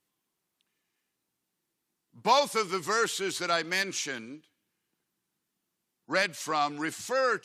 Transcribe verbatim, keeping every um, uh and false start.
Both of the verses that I mentioned, read from, refer